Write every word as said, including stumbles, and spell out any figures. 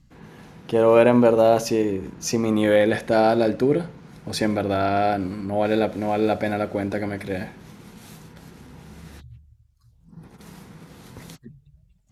Quiero ver en verdad si, si mi nivel está a la altura o si en verdad no vale la, no vale la pena la cuenta que me creé.